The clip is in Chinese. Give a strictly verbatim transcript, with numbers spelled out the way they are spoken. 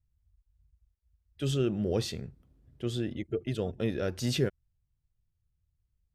就是模型，就是一个一种呃呃机器人。